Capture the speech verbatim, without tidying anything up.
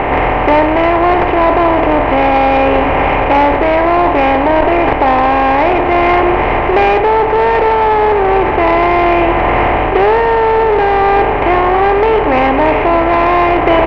Then there was trouble to pay, as their old grandmother spied them. Mabel could only say, do not tell on me, Grandma, for I bet